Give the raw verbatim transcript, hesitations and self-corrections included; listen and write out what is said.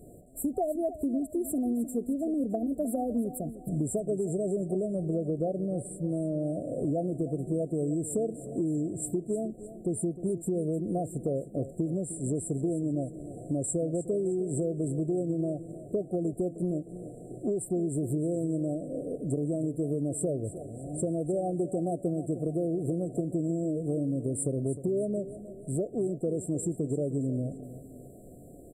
Сите активисти се на инициатива на урбаната заедница. Би сакал да изразим голема благодарност на јавните предпријатија ИСЕР и Стипија, кои се уклучија во нашата активност за средување на, на селбата и за обезбедување на по-квалитетни услови за живење на граѓаните во населбата. Се надевам дека натаму ќе продолжиме континуирано да се работуваме за интерес на сите граѓани на